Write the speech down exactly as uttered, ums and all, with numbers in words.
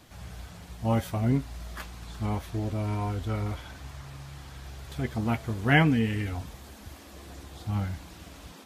iPhone, so I thought I'd uh, take a lap around the eel. So